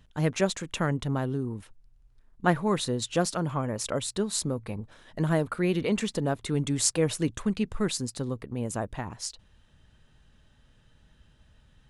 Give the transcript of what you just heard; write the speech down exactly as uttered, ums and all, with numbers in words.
I have just returned to my Louvre. My horses, just unharnessed, are still smoking, and I have created interest enough to induce scarcely twenty persons to look at me as I passed.